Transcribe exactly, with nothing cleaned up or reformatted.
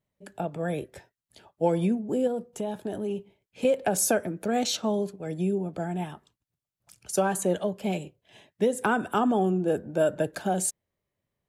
a break, or you will definitely hit a certain threshold where you will burn out. So I said, okay, this I'm I'm on the the the cusp